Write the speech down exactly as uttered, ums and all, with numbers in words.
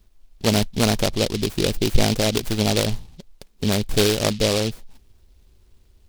when I when I couple it with this U S B sound card, which is another, you know, two odd dollars.